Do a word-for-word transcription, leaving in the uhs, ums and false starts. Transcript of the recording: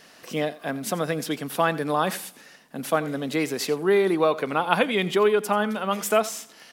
looking at um, some of the things we can find in life and finding them in Jesus, you're really welcome. And I, I hope you enjoy your time amongst us.